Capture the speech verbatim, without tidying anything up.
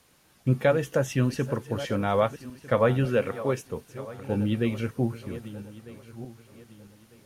En cada estación se proporcionaba caballos de repuesto, comida y refugio.